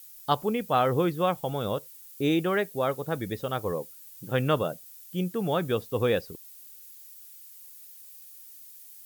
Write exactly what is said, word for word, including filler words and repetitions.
আপুনি পাৰ হৈ যোৱাৰ সময়ত এইদৰে কোৱাৰ কথা বিবেচনা কৰক, "ধন্যবাদ, কিন্তু মই ব্যস্ত হৈ আছো।"